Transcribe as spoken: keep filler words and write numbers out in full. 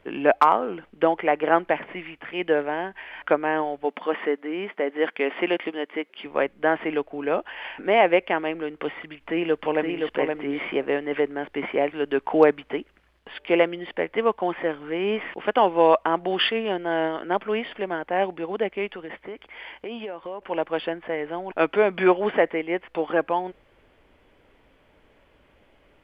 le hall, donc la grande partie vitrée devant, comment on va procéder, c'est-à-dire que c'est le club nautique qui va être dans ces locaux-là, mais avec quand même là, une possibilité là, pour la municipalité, s'il y avait un événement spécial, là, de cohabiter. Ce que la municipalité va conserver, au fait, on va embaucher un, un employé supplémentaire au bureau d'accueil touristique et il y aura pour la prochaine saison un peu un bureau satellite pour répondre